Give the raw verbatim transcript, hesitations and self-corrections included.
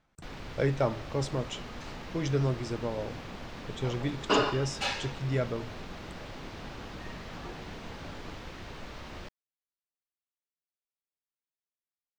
Ej tam, kosmacz, pójdź do nogi, zawołał. Chociaż wilk czy pies, czy diabeł.